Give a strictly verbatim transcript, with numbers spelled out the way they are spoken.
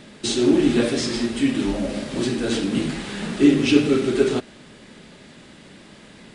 Séoul, il a fait ses études aux États-Unis et je peux peut-être